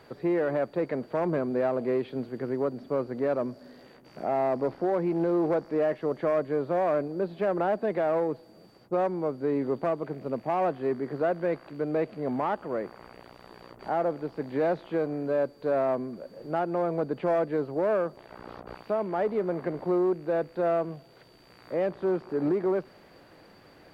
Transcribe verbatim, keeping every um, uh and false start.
here have taken from him the allegations because he wasn't supposed to get them uh, before he knew what the actual charges are. And, Mister Chairman, I think I owe some of the Republicans an apology because I've make, been making a mockery out of the suggestion that, um, not knowing what the charges were, some might even conclude that um, answers to legalistic